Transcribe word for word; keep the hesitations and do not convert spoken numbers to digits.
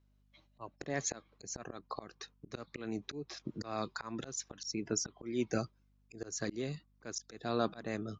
El préssec és el record de plenitud de cambres farcides de collita i de celler que espera la verema.